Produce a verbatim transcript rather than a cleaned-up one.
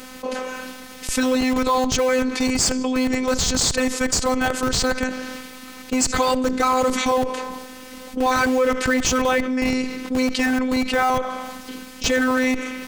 fill you with all joy and peace and believing. Let's just stay fixed on that for a second. He's called the God of hope. Why would a preacher like me, week in and week out, generate